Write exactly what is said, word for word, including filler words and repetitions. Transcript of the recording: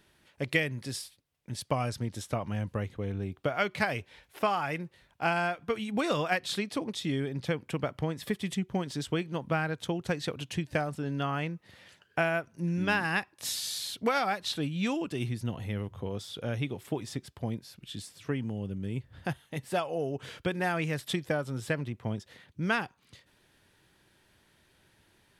again, just inspires me to start my own breakaway league. But okay, fine. Uh, but you will actually, talking to you and talk, talk about points, fifty-two points this week, not bad at all. Takes you up to two thousand nine. Uh, Matt, well, actually, Yordi, who's not here, of course, uh, he got forty-six points, which is three more than me. Is that all? But now he has two thousand seventy points. Matt,